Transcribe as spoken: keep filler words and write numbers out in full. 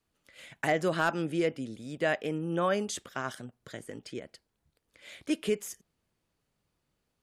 Also haben wir die Lieder in neun Sprachen präsentiert. Die Kids